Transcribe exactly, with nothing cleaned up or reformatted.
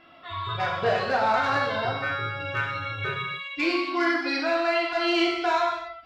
நந்தலாலா தீக்குள் விரலை வைத்தான்